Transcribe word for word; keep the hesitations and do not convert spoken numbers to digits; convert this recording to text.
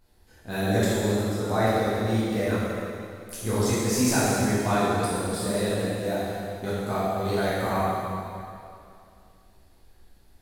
yhdeksänkymmentä vaihtoehtoliikkeenä, johon sitten sisältyi hyvin paljon tämmöisiä elementtejä, jotka oli aika